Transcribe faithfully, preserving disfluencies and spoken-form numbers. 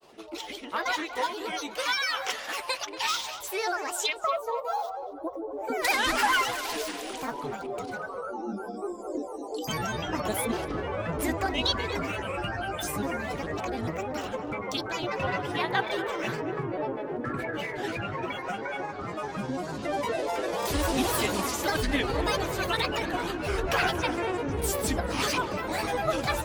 ずっと寝てたから、スマホが見てくれなかったら携帯のから嫌がっていたわ。お前がそうだったのか、母ちゃん、父は